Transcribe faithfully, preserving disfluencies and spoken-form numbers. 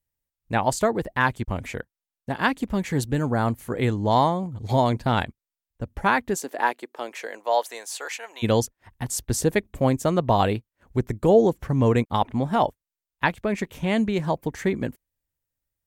Now, I'll start with acupuncture. Now, acupuncture has been around for a long, long time. The practice of acupuncture involves the insertion of needles at specific points on the body with the goal of promoting optimal health. Acupuncture can be a helpful treatment.